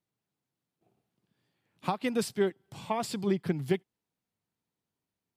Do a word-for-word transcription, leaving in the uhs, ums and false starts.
How can the Spirit possibly convict